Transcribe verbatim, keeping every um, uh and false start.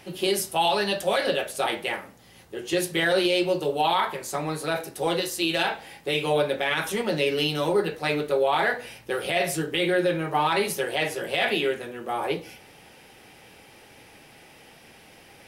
Kids fall in the toilet upside down. They're just barely able to walk and someone's left the toilet seat up. They go in the bathroom and they lean over to play with the water. Their heads are bigger than their bodies. Their heads are heavier than their body.